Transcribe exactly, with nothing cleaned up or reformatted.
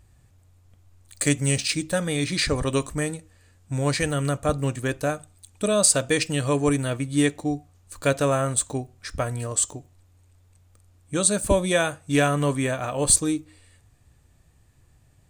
Keď dnes čítame Ježišov rodokmeň, môže nám napadnúť veta, ktorá sa bežne hovorí na vidieku, v Katalánsku, Španielsku. Jozefovia, Jánovia a osly